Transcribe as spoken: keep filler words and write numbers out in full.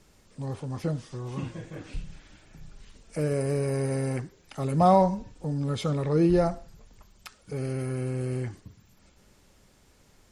no de formación, pero bueno. eh, Alemão, una lesión en la rodilla. Eh,